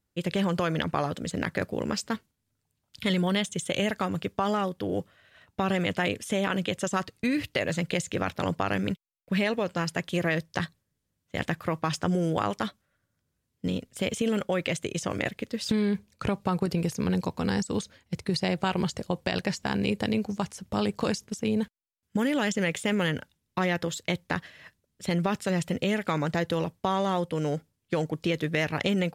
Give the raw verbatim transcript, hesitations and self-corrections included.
niitä kehon toiminnan palautumisen näkökulmasta. Eli monesti se erkaumakin palautuu paremmin, tai se ainakin, että sä saat yhteyden sen keskivartalon paremmin, kun helpotetaan sitä kireyttä sieltä kropasta muualta, niin se, sillä on oikeasti iso merkitys. Mm, kroppa on kuitenkin semmoinen kokonaisuus, että kyse ei varmasti ole pelkästään niitä niin kuin vatsapalikoista siinä. Monilla on esimerkiksi semmoinen ajatus, että sen vatsalihaston erkauman täytyy olla palautunut jonkun tietyn verran ennen